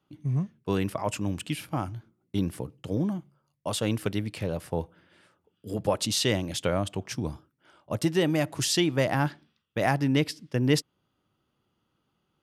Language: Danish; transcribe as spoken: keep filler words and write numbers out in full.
mm-hmm. både inden for autonom skibsfart, inden for droner, og så inden for det, vi kalder for robotisering af større strukturer. Og det der med at kunne se, hvad er, hvad er det næste, den næste